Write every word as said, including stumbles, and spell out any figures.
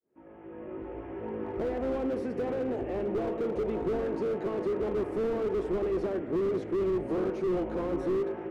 Hey everyone, this is Devin, and welcome to the Quarantine Concert number four. This one is our green screen virtual concert.